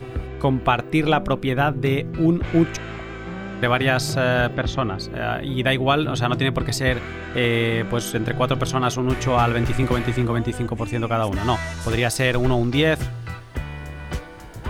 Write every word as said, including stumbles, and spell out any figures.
compartir la propiedad de un ucho de varias eh, personas eh, y da igual, o sea, no tiene por qué ser eh, pues entre cuatro personas un ucho al veinticinco, veinticinco, veinticinco por ciento cada uno, no, podría ser uno un diez.